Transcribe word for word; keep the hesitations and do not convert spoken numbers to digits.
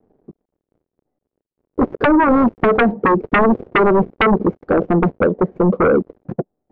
Ysgolhaenodd debyg ar ystod yr ysgol ysgol Llanbedr Dyffryn Clwyd.